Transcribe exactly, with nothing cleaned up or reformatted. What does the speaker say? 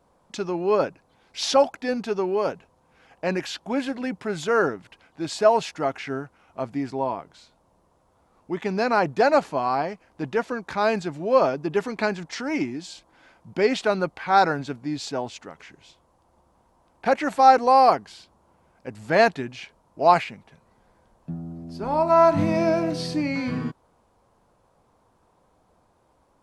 to the wood, soaked into the wood, and exquisitely preserved the cell structure of these logs. We can then identify the different kinds of wood, the different kinds of trees, based on the patterns of these cell structures. Petrified logs, Advantage, Washington. It's all out here to see.